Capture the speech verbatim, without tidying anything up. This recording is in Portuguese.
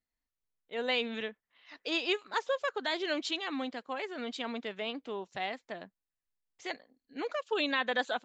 Eu lembro. E, e a sua faculdade não tinha muita coisa? Não tinha muito evento, festa? Você nunca fui em nada da sua